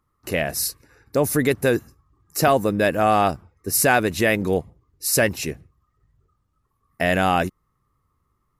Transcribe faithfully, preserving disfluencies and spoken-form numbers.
Cass. Don't forget to tell them that uh, the Savage Angle sent you. And uh,